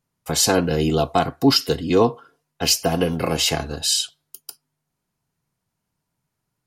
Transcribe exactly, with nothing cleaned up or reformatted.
Façana i la part posterior estan enreixades.